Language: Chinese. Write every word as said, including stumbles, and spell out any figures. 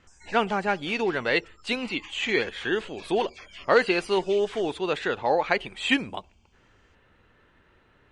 让大家一度认为经济确实复苏了，而且似乎复苏的势头还挺迅猛。